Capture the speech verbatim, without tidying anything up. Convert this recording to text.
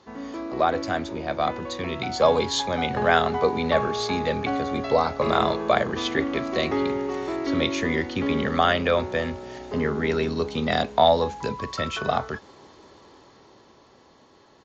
A lot of times we have opportunities always swimming around, but we never see them because we block them out by restrictive thinking. So make sure you're keeping your mind open and you're really looking at all of the potential opportunities.